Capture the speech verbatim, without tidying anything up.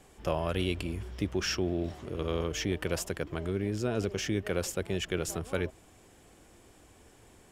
a régi típusú sírkereszteket megőrizze. Ezek a sírkeresztek, én is kérdeztem Ferit,